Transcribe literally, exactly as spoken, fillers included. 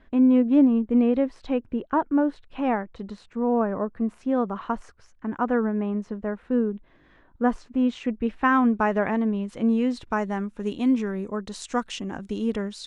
In New Guinea, the natives take the utmost care to destroy or conceal the husks and other remains of their food, lest these should be found by their enemies and used by them for the injury or destruction of the eaters.